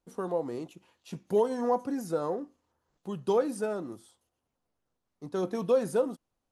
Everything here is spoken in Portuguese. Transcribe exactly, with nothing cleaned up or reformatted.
formalmente, te ponho em uma prisão por dois anos. Então eu tenho dois anos